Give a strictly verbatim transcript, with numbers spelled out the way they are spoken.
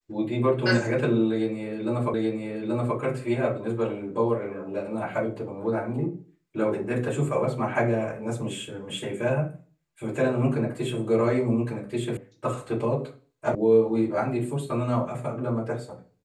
ودي برضو من بس الحاجات اللي يعني اللي انا ف... يعني اللي انا فكرت فيها بالنسبه للباور اللي انا حابب تبقى موجوده عندي. لو قدرت اشوف او اسمع حاجه الناس مش مش شايفاها، فبالتالي انا ممكن اكتشف جرائم وممكن اكتشف تخطيطات، و- ويبقى عندي الفرصه ان انا اوقفها قبل ما تحصل.